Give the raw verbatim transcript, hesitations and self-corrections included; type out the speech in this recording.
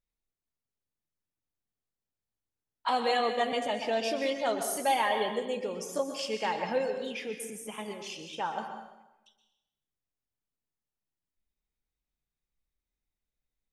啊，没有，我刚才想说，是不是像西班牙人的那种松弛感，然后又有艺术气息，还很时尚？